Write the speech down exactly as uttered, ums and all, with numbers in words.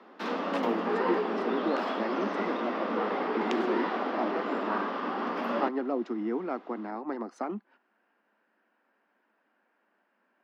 Hàng nhập lậu chủ yếu là quần áo may mặc sẵn,